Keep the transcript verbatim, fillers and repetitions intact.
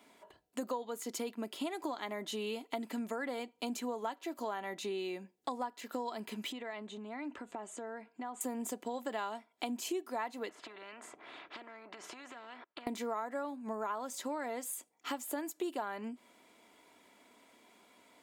The goal was to take mechanical energy and convert it into electrical energy. Electrical and computer engineering professor Nelson Sepulveda and two graduate students, Henry D'Souza and Gerardo Morales Torres, have since begun